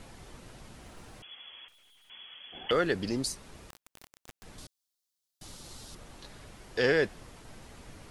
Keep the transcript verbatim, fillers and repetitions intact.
Öyle bilim... Evet,